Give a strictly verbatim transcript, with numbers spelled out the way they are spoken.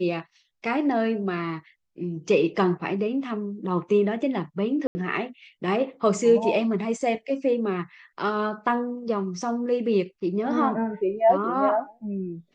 thì cái nơi mà chị cần phải đến thăm đầu tiên đó chính là bến Thượng Hải. Đấy, hồi xưa chị em mình hay xem cái phim mà uh, Tăng dòng sông ly biệt, chị nhớ ừ, không? Ừ, chị nhớ, đó. Chị nhớ. Ừ.